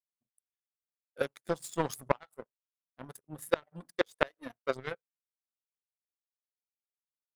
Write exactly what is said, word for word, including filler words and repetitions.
aqueles tijolos de barro, é uma, uma cidade muito castanha, estás a ver?